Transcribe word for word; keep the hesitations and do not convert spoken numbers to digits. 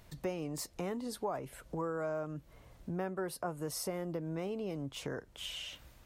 Baines and his wife were um, members of the Sandemanian Church.